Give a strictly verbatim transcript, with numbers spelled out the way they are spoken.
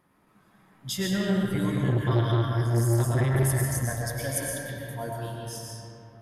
General human phenomena has a subtle essence that is present in all beings.